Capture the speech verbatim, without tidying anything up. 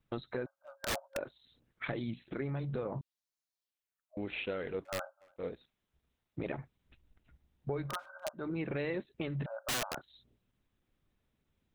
Música, raíz, rima y todo. Uy, a ver, otra vez. Mira, voy controlando mis redes entre más.